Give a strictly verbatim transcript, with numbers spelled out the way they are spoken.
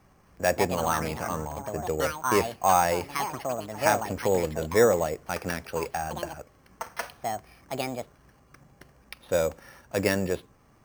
that didn't allow me to unlock the door. If I have control of the Vari-Lite, I can actually add that. So again, just so again, just